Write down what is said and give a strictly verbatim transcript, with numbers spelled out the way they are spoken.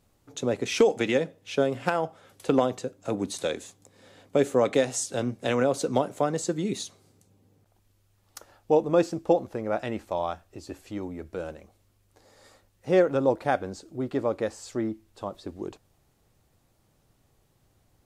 to make a short video showing how to light a wood stove, both for our guests and anyone else that might find this of use. Well, the most important thing about any fire is the fuel you're burning. Here at the Log Cabins, we give our guests three types of wood.